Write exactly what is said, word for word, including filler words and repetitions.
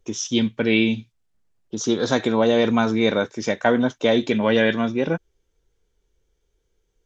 que siempre, que sí, o sea, que no vaya a haber más guerras, que se acaben las que hay, que no vaya a haber más guerras.